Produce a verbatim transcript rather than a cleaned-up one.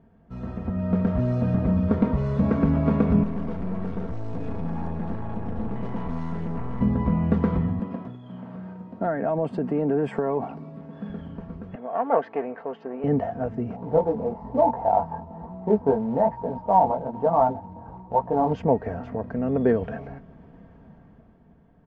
All right, almost at the end of this row. And we're almost getting close to the end of the building a smokehouse. Here's the next installment of John working on the smokehouse, working on the building.